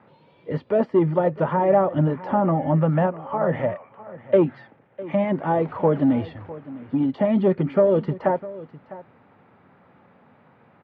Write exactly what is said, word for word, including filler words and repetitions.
especially if you like to hide out in the tunnel on the map Hard Hat. eight. Hand-eye coordination. When you change your controller to tap